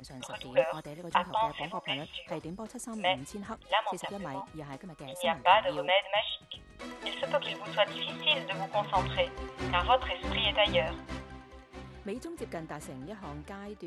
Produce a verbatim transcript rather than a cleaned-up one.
上十點，我哋呢個鐘頭嘅廣播頻率係點波七三五千赫，四十一米，以下係今日嘅新聞提要。美中接近達成一項階段